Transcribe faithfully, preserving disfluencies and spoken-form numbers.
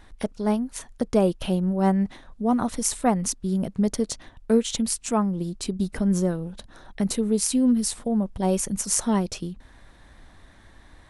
At length a day came when one of his friends, being admitted, urged him strongly to be consoled, and to resume his former place in society.